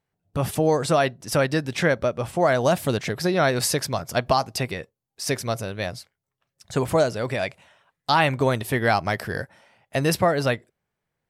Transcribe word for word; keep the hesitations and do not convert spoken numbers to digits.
before, so I so I did the trip, but before I left for the trip, because you know it was six months. I bought the ticket six months in advance. So before that, I was like, okay, like I am going to figure out my career. And this part is like